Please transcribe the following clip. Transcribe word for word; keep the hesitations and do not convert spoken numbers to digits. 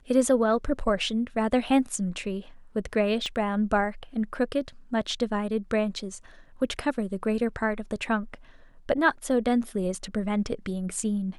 It is a well-proportioned, rather handsome tree, with grayish-brown bark and crooked, much-divided branches, which cover the greater part of the trunk, but not so densely as to prevent it being seen.